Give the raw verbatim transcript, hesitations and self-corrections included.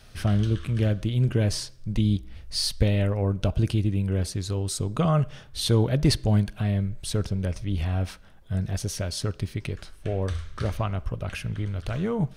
If I'm looking at the ingress, the spare or duplicated ingress is also gone. So at this point, I am certain that we have an S S L certificate for Grafana production Grim dot i o.